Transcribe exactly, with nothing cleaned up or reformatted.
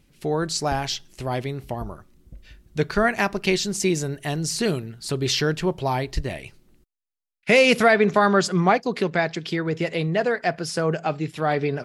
forward slash thriving farmer. The current application season ends soon, so be sure to apply today. Hey, Thriving Farmers, Michael Kilpatrick here with yet another episode of the Thriving